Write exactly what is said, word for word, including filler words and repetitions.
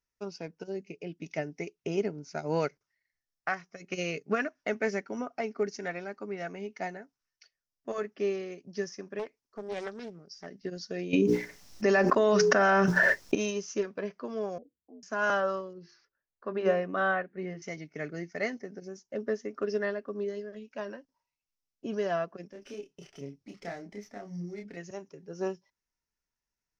concepto de que el picante era un sabor. Hasta que, bueno, empecé como a incursionar en la comida mexicana porque yo siempre comía lo mismo. O sea, yo soy de la costa y siempre es como asados, comida de mar, pero yo decía, yo quiero algo diferente. Entonces empecé a incursionar en la comida mexicana y me daba cuenta que, es que el picante está muy presente. Entonces